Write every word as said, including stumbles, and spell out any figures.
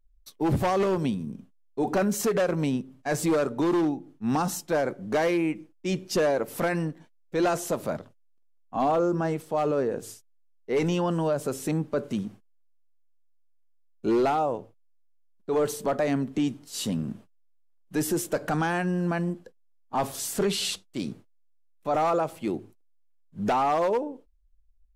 who follow me, who consider me as your guru, master, guide, teacher, friend, philosopher. All my followers, anyone who has a sympathy, love towards what I am teaching. This is the commandment of Srishti for all of you. Thou